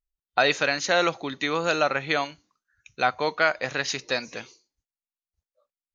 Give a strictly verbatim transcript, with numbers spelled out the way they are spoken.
A diferencia de los cultivos de la región, la coca es resistente.